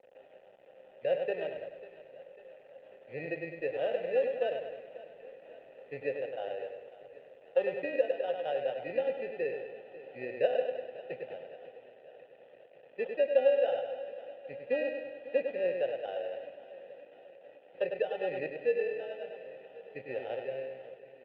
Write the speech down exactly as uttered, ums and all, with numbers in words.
डरते मत, जिंदगी से हर मोड़ पर तुझे सताएगा और इसी डर का खाएगा बिना किसे ये डर सिखाएगा। जिससे कहेगा कि तू कुछ नहीं करता है, पर क्या वे लिखते देता है किसी हार जाए।